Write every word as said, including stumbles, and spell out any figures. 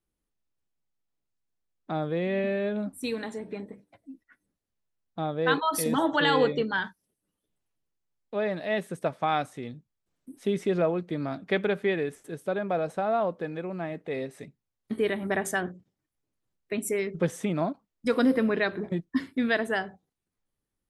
A ver. Sí, una serpiente. A ver. Vamos, este... vamos por la última. Bueno, esta está fácil. Sí, sí, es la última. ¿Qué prefieres? ¿Estar embarazada o tener una E T S? Mentira, embarazada. Pensé. Pues sí, ¿no? Yo contesté muy rápido. Embarazada.